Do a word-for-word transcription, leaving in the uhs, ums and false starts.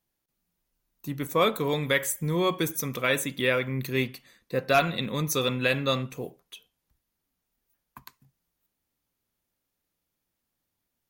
Die Bevölkerung wächst nur bis zum Dreißigjährigen Krieg, der dann in unseren Ländern tobt.